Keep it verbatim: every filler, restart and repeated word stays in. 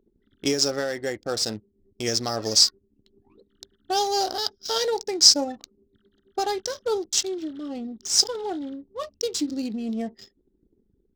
He is a very great person. He is marvelous. Well, uh, I don't think so. But I doubt it'll change your mind. So I'm wondering, why did you leave me in here?